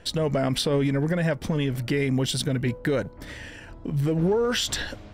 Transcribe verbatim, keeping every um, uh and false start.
snowbound. So, you know, we're going to have plenty of game, which is going to be good. The worst